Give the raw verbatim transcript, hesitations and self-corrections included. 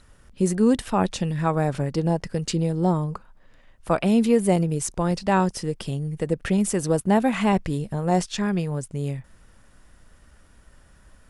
His good fortune, however, did not continue long, for envious enemies pointed out to the king that the princess was never happy unless Charming was near.